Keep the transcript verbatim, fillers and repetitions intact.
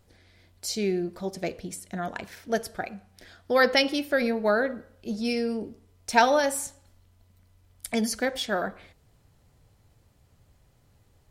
to cultivate peace in our life. Let's pray. Lord, thank you for your word. You tell us in Scripture